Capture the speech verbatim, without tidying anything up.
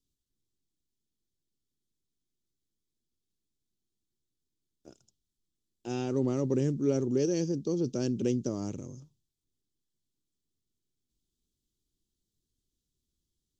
Ah, Romano, por ejemplo, la ruleta en ese entonces estaba en treinta barras, ¿va?